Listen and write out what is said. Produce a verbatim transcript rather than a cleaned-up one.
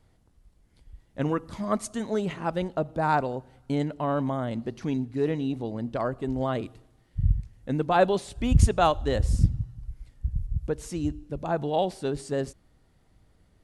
And we're constantly having a battle in our mind between good and evil and dark and light. And the Bible speaks about this. But see, the Bible also says